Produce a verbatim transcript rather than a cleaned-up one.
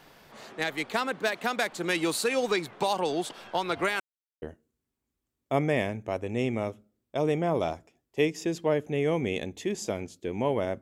Now, if you come back, come back to me, you'll see all these bottles on the ground. A man by the name of Elimelech takes his wife Naomi and two sons to Moab